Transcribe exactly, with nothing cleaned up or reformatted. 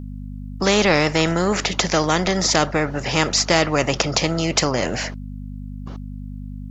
Later, they moved to the London suburb of Hampstead where they continue to live.